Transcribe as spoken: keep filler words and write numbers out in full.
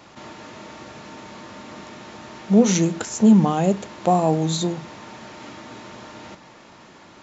мужик снимает паузу